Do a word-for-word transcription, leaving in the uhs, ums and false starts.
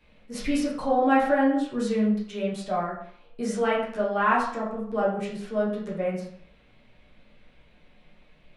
This piece of coal, my friends, resumed James Starr, is like the last drop of blood which has flowed through the veins of